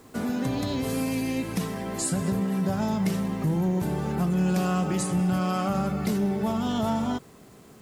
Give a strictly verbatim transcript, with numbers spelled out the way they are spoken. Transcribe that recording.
Sa damdamin ko ang labis na tuwa.